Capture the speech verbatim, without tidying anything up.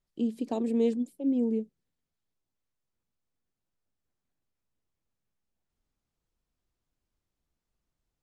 e ficámos mesmo família.